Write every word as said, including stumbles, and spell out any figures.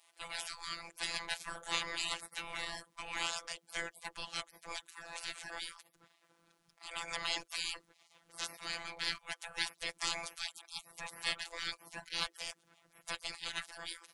There was a long time before Grandma used to move away the comfortable looks from the corners of her mouth. And in the meantime, she swam about with the rest of things like an eat for seven months for granted, stuck in out of her mouth.